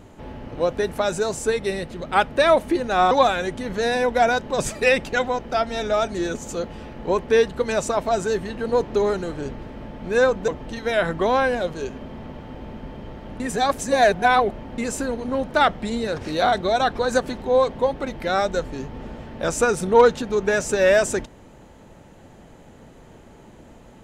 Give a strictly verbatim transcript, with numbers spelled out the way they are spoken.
Vou ter de fazer o seguinte, até o final do ano que vem eu garanto pra você que eu vou estar melhor nisso. Vou ter de começar a fazer vídeo noturno, velho. Meu Deus, que vergonha, velho. Se já fizer dar isso num tapinha, filho. Agora a coisa ficou complicada, filho. Essas noites do D C S aqui.